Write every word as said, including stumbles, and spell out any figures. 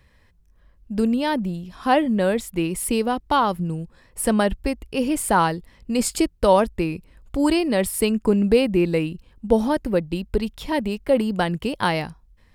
ਦੁਨੀਆ ਦੀ ਹਰ ਨਰਸ ਦੇ ਸੇਵਾ ਭਾਵ ਨੂੰ ਸਮਰਪਿਤ ਇਹ ਸਾਲ ਨਿਸ਼ਚਿਤ ਤੌਰ ਤੇ ਪੂਰੇ ਨਰਸਿੰਗ ਕੁਨਬੇ ਦੇ ਲਈ ਬਹੁਤ ਵੱਡੀ ਪ੍ਰੀਖਿਆ ਦੀ ਘੜੀ ਬਣ ਕੇ ਆਇਆ।